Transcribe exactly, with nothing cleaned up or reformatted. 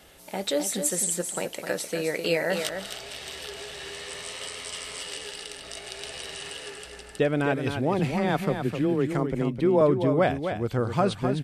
edges, since this is the point that goes through your ear. Devanat is one half of the jewelry company Duo Duet with her husband,